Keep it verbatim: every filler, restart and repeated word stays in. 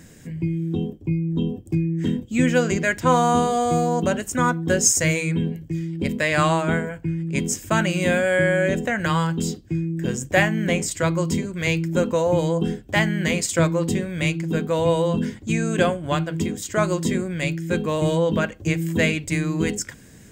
Usually they're tall, but it's not the same. If they are, it's funnier if they're not. 'Cause then they struggle to make the goal. Then they struggle to make the goal. You don't want them to struggle to make the goal, but if they do, it's